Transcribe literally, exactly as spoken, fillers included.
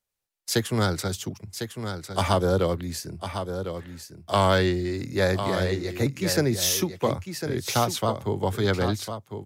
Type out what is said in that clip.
seks hundrede og halvtreds tusind. seks hundrede og halvtreds og har været deroppe lige siden. Og har været deroppe lige siden. Og øh, jeg, jeg, jeg, jeg kan ikke give sådan et super øh, klart svar på, hvorfor jeg valgte